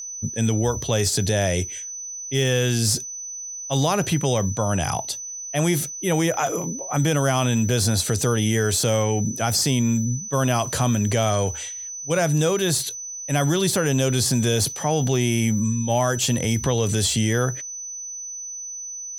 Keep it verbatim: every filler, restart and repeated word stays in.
in the workplace today is a lot of people are burnout. And we've, you know, we, I, I've been around in business for thirty years, so I've seen burnout come and go. What I've noticed, and I really started noticing this probably March and April of this year,